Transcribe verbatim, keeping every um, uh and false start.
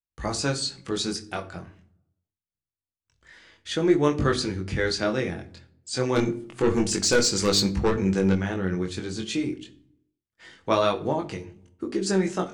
Process versus outcome. Show me one person who cares how they act, someone for whom success is less important than the manner in which it is achieved. While out walking, who gives any thought